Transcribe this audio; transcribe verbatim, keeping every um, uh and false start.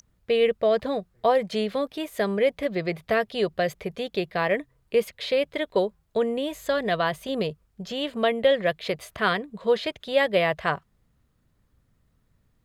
पेड़ पौधों और जीवों की समृद्ध विविधता की उपस्थिति के कारण इस क्षेत्र को उन्नीस सौ नवासी में जीवमंडल रक्षित स्थान घोषित किया गया था।